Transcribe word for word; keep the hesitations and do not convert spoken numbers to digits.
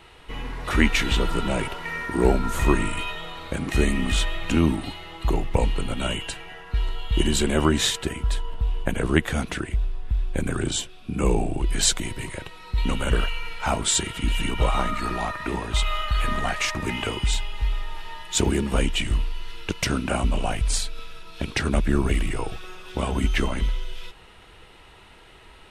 Creatures of the night roam free, and things do go bump in the night. It is in every state and every country, and there is no escaping it, no matter how safe you feel behind your locked doors and latched windows. So we invite you to turn down the lights and turn up your radio while we join